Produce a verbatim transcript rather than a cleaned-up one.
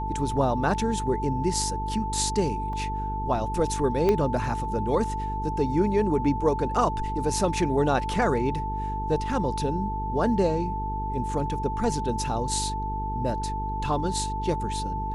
It was while matters were in this acute stage, while threats were made on behalf of the North that the Union would be broken up if Assumption were not carried, that Hamilton, one day, in front of the President's house, met Thomas Jefferson.